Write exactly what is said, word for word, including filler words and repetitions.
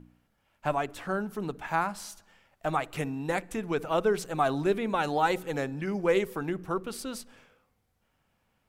Have I turned from the past? Am I connected with others? Am I living my life in a new way for new purposes?